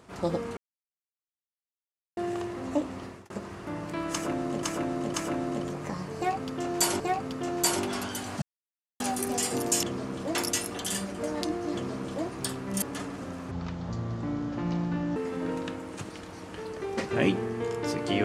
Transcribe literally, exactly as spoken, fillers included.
はい、次は